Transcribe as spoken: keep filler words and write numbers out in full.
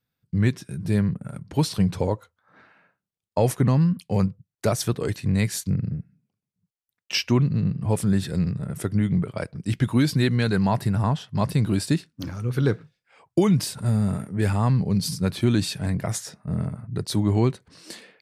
mit dem Brustring-Talk aufgenommen und das wird euch die nächsten Stunden hoffentlich ein Vergnügen bereiten. Ich begrüße neben mir den Martin Harsch. Martin, grüß dich. Ja, hallo Philipp. Und äh, wir haben uns natürlich einen Gast äh, dazu geholt,